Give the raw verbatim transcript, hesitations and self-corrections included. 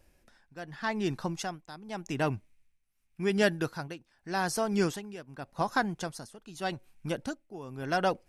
gần hai nghìn không trăm tám mươi lăm tỷ đồng. Nguyên nhân được khẳng định là do nhiều doanh nghiệp gặp khó khăn trong sản xuất kinh doanh, nhận thức của người lao động